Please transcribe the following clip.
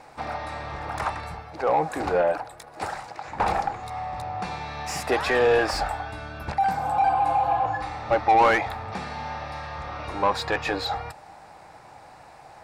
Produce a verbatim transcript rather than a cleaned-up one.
Don't do that. Stitches. My boy. I love Stitches.